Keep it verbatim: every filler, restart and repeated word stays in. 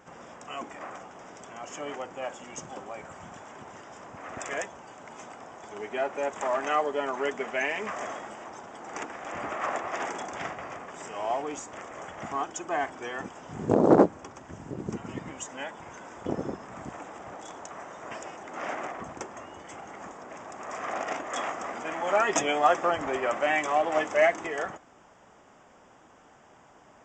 Okay, and I'll show you what that's used for later. Okay, so we got that far. Now we're going to rig the vang. So always front to back there. On your gooseneck. And then what I do, I bring the uh, vang all the way back here.